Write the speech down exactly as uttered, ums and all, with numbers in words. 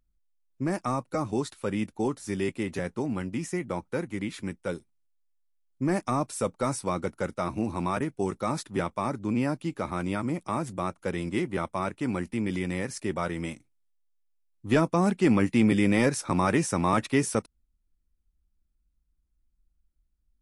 मैं आपका होस्ट फरीदकोट जिले के जैतो मंडी से डॉक्टर गिरीश मित्तल। मैं आप सबका स्वागत करता हूं हमारे पॉडकास्ट व्यापार दुनिया की कहानियां में। आज बात करेंगे व्यापार के मल्टीमिलियनेयर्स के बारे में। व्यापार के मल्टीमिलियनेयर्स हमारे समाज के सब